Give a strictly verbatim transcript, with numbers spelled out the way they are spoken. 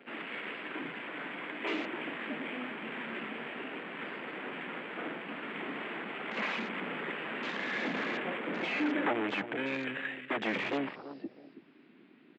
Au nom du Père et du Fils